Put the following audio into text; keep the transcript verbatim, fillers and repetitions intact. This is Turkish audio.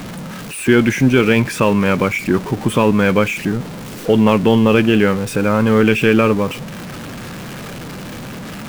Suya düşünce renk salmaya başlıyor, koku salmaya başlıyor. Onlar da onlara geliyor mesela. Hani öyle şeyler var.